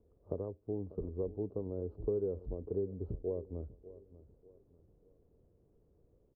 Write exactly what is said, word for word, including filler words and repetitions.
Рапунцель. Запутанная история смотреть бесплатно.